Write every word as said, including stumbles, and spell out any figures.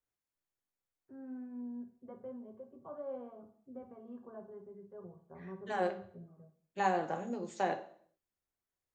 Mm, depende, ¿qué tipo de, de películas o de series te gustan? Más o menos La, el género. la verdad, a mí me gusta.